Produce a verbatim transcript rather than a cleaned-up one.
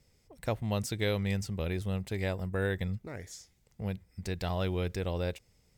a couple months ago, me and some buddies went up to Gatlinburg and nice. went did Dollywood, did all that.